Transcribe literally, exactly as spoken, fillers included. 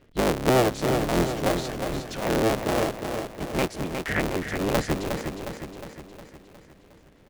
Your words are monstrous and intolerable. It makes me angry to listen to it.